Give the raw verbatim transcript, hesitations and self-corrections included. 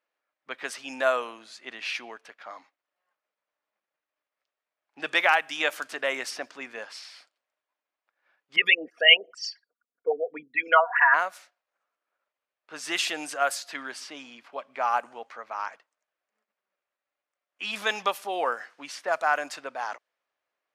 because he knows it is sure to come. And the big idea for today is simply this: giving thanks for what we do not have positions us to receive what God will provide, even before we step out into the battle.